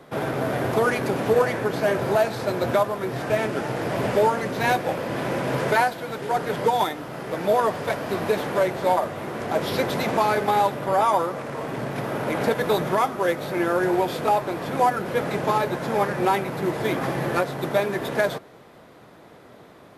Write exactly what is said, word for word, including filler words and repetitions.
thirty to forty percent less than the government standard. For an example, the faster the truck is going, the more effective disc brakes are. At sixty-five miles per hour, a typical drum brake scenario will stop in two hundred fifty-five to two hundred ninety-two feet. That's the Bendix test.